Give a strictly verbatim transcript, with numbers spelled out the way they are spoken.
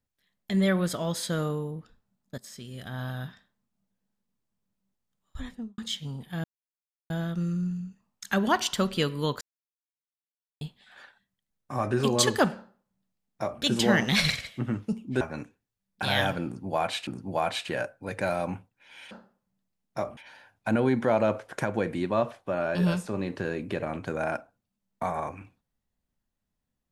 And there was also, let's see, uh, what have I been watching? Uh, um, I watched Tokyo Ghoul. Uh, there's a it lot took of, a uh, big turn. Of, mm-hmm. I haven't, yeah. I haven't watched watched yet. Like, um, oh, I know we brought up Cowboy Bebop, but mm-hmm. I, I still need to get onto that. Um,